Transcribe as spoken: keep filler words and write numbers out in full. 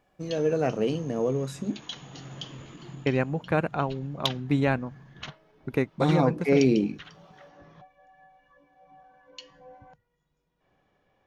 Ir a ver a la reina o algo así. Querían buscar a un, a un villano. Porque Ah, básicamente ok. se,